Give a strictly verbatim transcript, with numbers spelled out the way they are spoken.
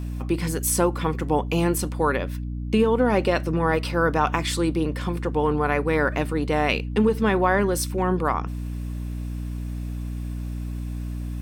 because it's so comfortable and supportive. The older I get, the more I care about actually being comfortable in what I wear every day, and with my wireless form bra.